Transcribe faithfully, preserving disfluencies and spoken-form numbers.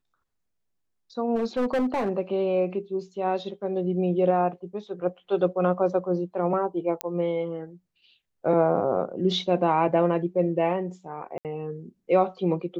Sono contenta che, che tu stia cercando di migliorarti, poi soprattutto dopo una cosa così traumatica come eh, l'uscita da, da una dipendenza. È, è ottimo che tu